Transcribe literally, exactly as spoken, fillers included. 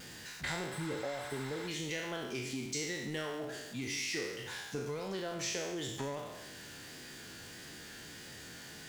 Coming to you often, ladies and gentlemen. If you didn't know, you should. The Brilliantly Dumb Show is brought